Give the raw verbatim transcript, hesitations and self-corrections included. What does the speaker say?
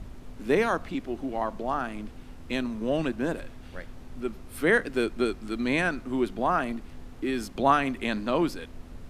They are people who are blind and won't admit it. Right. The, fair, the, the, the man who is blind is blind and knows it.